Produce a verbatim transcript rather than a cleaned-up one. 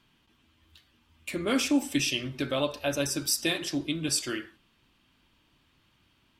Commercial fishing developed as a substantial industry.